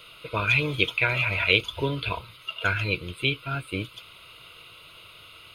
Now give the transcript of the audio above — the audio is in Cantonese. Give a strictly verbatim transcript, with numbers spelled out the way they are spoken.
話興業街係喺觀塘，但係唔知巴士